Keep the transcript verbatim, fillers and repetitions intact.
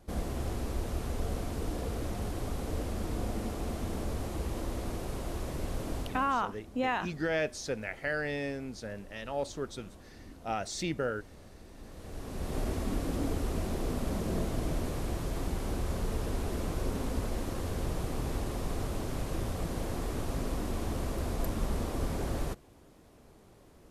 Ah, so the, yeah. the egrets and the herons and, and all sorts of uh, seabirds.